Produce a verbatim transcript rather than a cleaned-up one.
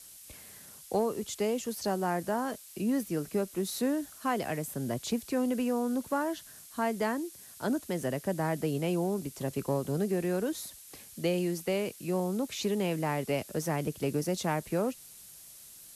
O üçte şu sıralarda Yüzyıl Köprüsü Hal arasında çift yönlü bir yoğunluk var. Hal'den Anıt Mezar'a kadar da yine yoğun bir trafik olduğunu görüyoruz. D yüzde yoğunluk Şirinevler'de özellikle göze çarpıyor.